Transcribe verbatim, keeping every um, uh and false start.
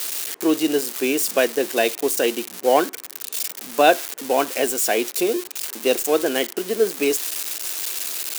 Progein is based by the glycosidic bond, but bond as a side chain. Therefore, the nitrogen is based